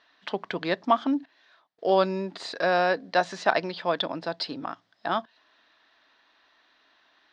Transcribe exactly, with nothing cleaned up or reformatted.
strukturiert machen. Und, äh, das ist ja eigentlich heute unser Thema, ja?